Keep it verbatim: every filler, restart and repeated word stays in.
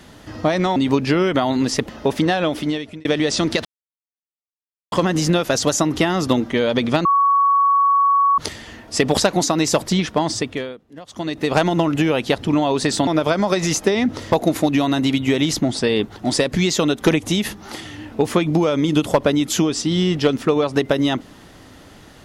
Ouais, non, au niveau de jeu, ben on, au final, on finit avec une évaluation de quatre-vingt-dix-neuf à soixante-quinze, donc euh, avec vingt. C'est pour ça qu'on s'en est sorti, je pense, c'est que lorsqu'on était vraiment dans le dur et qu'Hier Toulon a haussé son... On a vraiment résisté, pas confondu en individualisme, on s'est, on s'est appuyé sur notre collectif. Ofoigbou a mis deux trois paniers dessous aussi, John Flowers des paniers